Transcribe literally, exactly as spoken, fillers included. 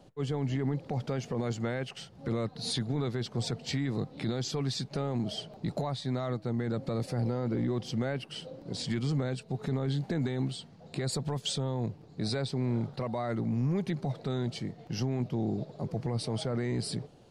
Hoje é um dia muito importante para nós médicos, pela segunda vez consecutiva que nós solicitamos e coassinaram também a deputada Fernanda e outros médicos, esse dia dos médicos, porque nós entendemos que essa profissão exerce um trabalho muito importante junto à população cearense.